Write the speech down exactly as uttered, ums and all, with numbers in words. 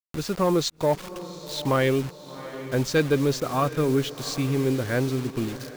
Mister Thomas coughed, smiled, and said that Mister Arthur wished to see him in the hands of the police.